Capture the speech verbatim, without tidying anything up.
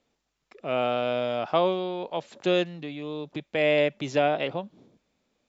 Uh, how often do you prepare pizza at home?